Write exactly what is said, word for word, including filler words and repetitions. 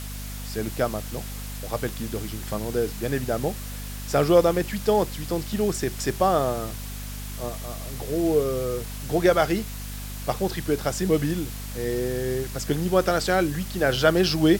C'est le cas maintenant. On rappelle qu'il est d'origine finlandaise, bien évidemment. C'est un joueur d'un mètre quatre-vingts, quatre-vingts kilos. C'est pas un, un, un gros, euh, gros gabarit. Par contre, il peut être assez mobile. Et... Parce que le niveau international, lui qui n'a jamais joué,